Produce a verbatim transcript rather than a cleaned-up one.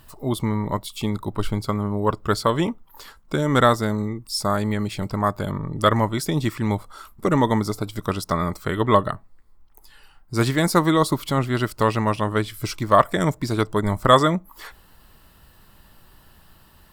w ósmym odcinku poświęconym WordPressowi. Tym razem zajmiemy się tematem darmowych zdjęć i filmów, które mogą zostać wykorzystane na Twojego bloga. Zadziwiająco wiele osób wciąż wierzy w to, że można wejść w wyszukiwarkę, wpisać odpowiednią frazę